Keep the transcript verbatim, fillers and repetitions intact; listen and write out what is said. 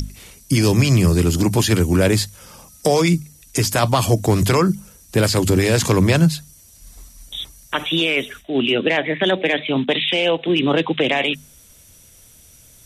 y dominio de los grupos irregulares hoy está bajo control de las autoridades colombianas? Así es, Julio. Gracias a la operación Perseo pudimos recuperar el